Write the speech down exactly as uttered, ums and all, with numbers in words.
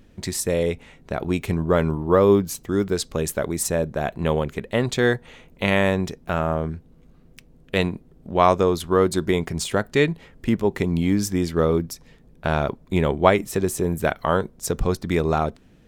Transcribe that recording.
to say that we can run roads through this place that we said that no one could enter. And um, and while those roads are being constructed, people can use these roads, uh, you know, white citizens that aren't supposed to be allowed